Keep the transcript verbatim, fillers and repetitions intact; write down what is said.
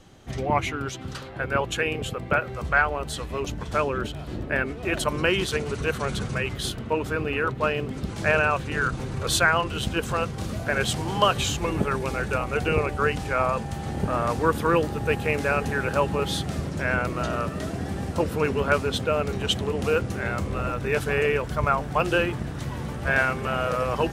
washers, and they'll change the, ba the balance of those propellers, and it's amazing the difference it makes both in the airplane and out here. The sound is different and it's much smoother when they're done. They're doing a great job. Uh, we're thrilled that they came down here to help us, and uh, hopefully we'll have this done in just a little bit, and uh, the F A A will come out Monday, and uh, hope